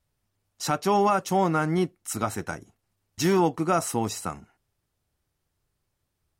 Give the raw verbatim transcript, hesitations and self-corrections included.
社長は長男に継がせたい。じゅうおくが総資産。